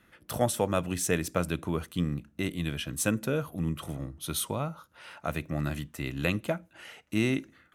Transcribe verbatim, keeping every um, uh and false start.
Transforma Bruxelles, espace de coworking et innovation center, où nous nous trouvons ce soir, avec mon invité Lenka, et